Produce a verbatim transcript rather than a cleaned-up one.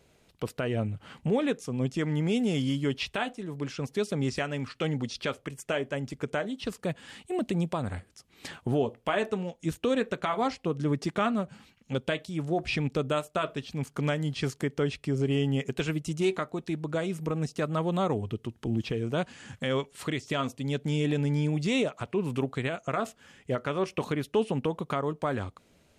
постоянно молится, но тем не менее ее читатели в большинстве своем, если она им что-нибудь сейчас представит антикатолическое, им это не понравится. Вот. Поэтому история такова, что для Ватикана такие, в общем-то, достаточно с канонической точки зрения, это же ведь идея какой-то и богоизбранности одного народа тут получается, да? В христианстве нет ни Эллина, ни Иудея, а тут вдруг раз и оказалось, что Христос, он только король поляк.